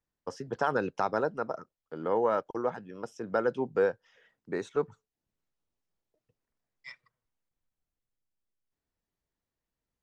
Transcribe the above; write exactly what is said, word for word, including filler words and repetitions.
النصيب بتاعنا اللي بتاع بلدنا بقى، اللي هو كل واحد بيمثل بلده ب... باسلوبه.